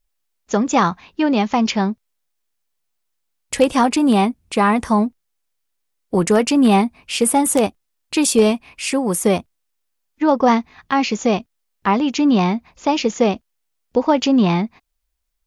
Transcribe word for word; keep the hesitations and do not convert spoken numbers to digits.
总角幼年泛称。垂髫之年指儿童。五浊之年十三岁，治学十五岁。弱冠二十岁，而立之年三十岁，不惑之年